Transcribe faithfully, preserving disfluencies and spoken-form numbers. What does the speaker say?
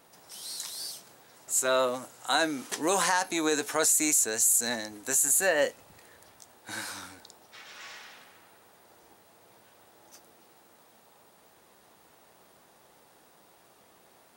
So I'm real happy with the prosthesis, and this is it.